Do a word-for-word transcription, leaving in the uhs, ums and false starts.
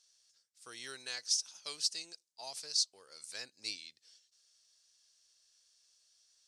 for your next hosting, office, or event need.